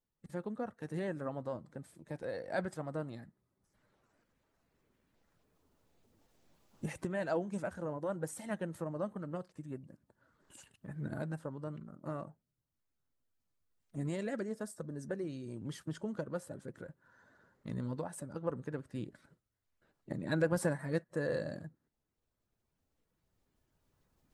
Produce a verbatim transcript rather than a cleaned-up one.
فيها كونكر كانت هي اللي رمضان كان في... كانت قبل رمضان يعني. احتمال، او ممكن في اخر رمضان، بس احنا كان في رمضان كنا بنقعد كتير جدا. احنا قعدنا في رمضان اه. يعني هي اللعبه دي يا اسطى بالنسبه لي مش مش كونكر بس على فكره، يعني الموضوع احسن اكبر من كده بكتير. يعني عندك مثلا حاجات آه،